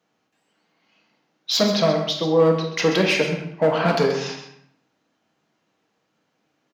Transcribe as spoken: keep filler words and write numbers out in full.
Sometimes the word tradition or hadith